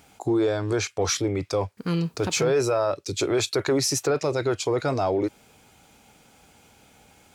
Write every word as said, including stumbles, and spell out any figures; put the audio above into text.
ďakujem, vieš, pošli mi to. Áno, to čo je za, to čo, vieš, to keby si stretla takého človeka na ulici,